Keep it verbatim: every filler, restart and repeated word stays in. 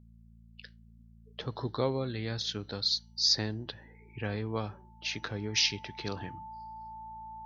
Tokugawa Ieyasu thus sent Hiraiwa Chikayoshi to kill him.